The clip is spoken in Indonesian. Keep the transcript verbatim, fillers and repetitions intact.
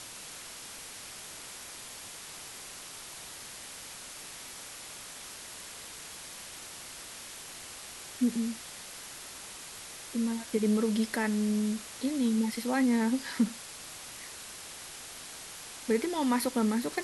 Mhm. Malah jadi merugikan ini, mahasiswanya. Berarti mau masuk nggak masuk kan